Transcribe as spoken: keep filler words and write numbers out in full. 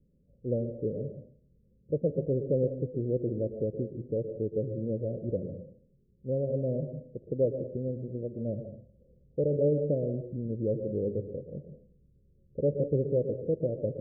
Leontyna. Proszę o pożyczenie trzystu złotych dla przyjaciół i siostry Kazimierza i Rena. Miała ona potrzebować pieniędzy z uwagi na chorobę ojca i pilny wjazd do jego świata. Reszta pożyczyła tę kwotę, a